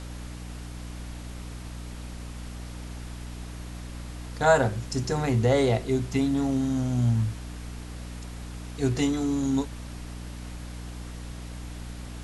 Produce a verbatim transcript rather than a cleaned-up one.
Cara, pra você ter uma ideia, eu tenho um. Eu tenho um